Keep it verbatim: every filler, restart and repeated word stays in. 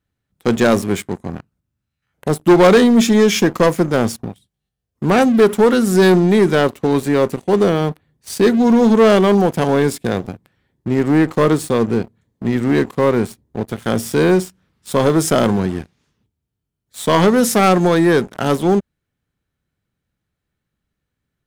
تا جذبش بکنم. پس دوباره این میشه یه شکاف دستمزد. من به طور ضمنی در توضیحات خودم سه گروه رو الان متمایز کردم: نیروی کار ساده، نیروی کار متخصص، صاحب سرمایه. صاحب سرمایه از اون